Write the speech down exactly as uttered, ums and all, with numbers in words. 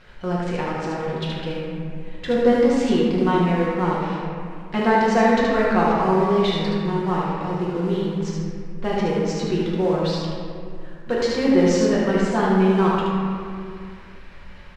Alexei Alexandrovich began, to have been deceived in my married life, and I desired to break off all relations with my wife by legal means, that is, to be divorced, but to do this so that my son may not